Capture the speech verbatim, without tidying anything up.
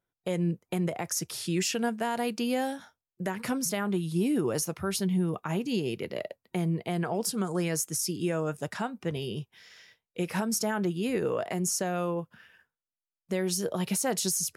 and, and the execution of that idea, that comes down to you as the person who ideated it. And, and ultimately as the C E O of the company, it comes down to you. And so there's, like I said, it's just this